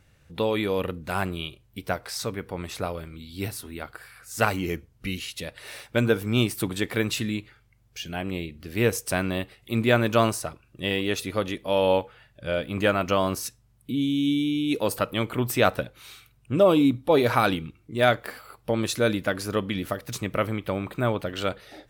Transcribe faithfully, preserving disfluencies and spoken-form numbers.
do Jordanii. I tak sobie pomyślałem, Jezu, jak zajebiście. Będę w miejscu, gdzie kręcili przynajmniej dwie sceny Indiana Jonesa. Jeśli chodzi o Indiana Jones i Ostatnią Krucjatę. No i pojechali. Jak pomyśleli, tak zrobili. Faktycznie prawie mi to umknęło, także